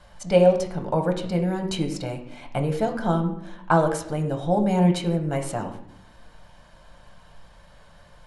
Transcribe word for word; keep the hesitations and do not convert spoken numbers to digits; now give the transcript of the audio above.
Dale to come over to dinner on Tuesday, and if he'll come, I'll explain the whole matter to him myself.